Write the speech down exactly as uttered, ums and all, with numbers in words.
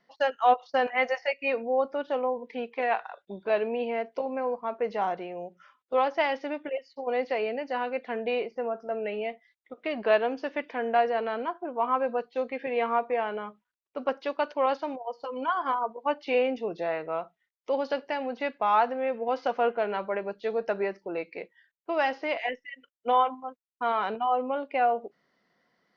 Option option है, जैसे कि वो तो चलो ठीक है, गर्मी है तो मैं वहां पे जा रही हूँ। थोड़ा सा ऐसे भी प्लेस होने चाहिए ना जहाँ की ठंडी से मतलब नहीं है, क्योंकि गर्म से फिर ठंडा जाना ना, फिर वहां पे बच्चों की फिर यहाँ पे आना, तो बच्चों का थोड़ा सा मौसम ना, हाँ बहुत चेंज हो जाएगा। तो हो सकता है मुझे बाद में बहुत सफर करना पड़े बच्चों को तबीयत को लेके। तो वैसे ऐसे नॉर्मल, हाँ नॉर्मल क्या